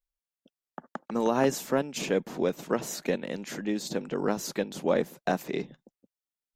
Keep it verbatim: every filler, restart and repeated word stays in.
Milai's friendship with Ruskin introduced him to Ruskin's wife Effie.